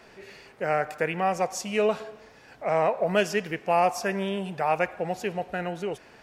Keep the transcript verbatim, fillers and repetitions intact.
který má za cíl omezit vyplácení dávek pomoci v hmotné nouzi.